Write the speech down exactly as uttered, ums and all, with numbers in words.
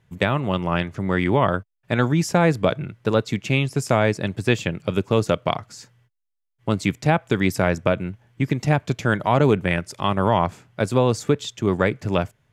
down one line from where you are, and a resize button that lets you change the size and position of the close-up box. Once you've tapped the resize button, you can tap to turn auto advance on or off, as well as switch to a right to left.